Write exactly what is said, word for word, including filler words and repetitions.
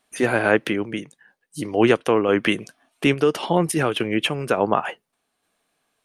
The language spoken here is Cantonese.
只係喺表面，而冇入到裏邊，掂到湯之後仲要沖走埋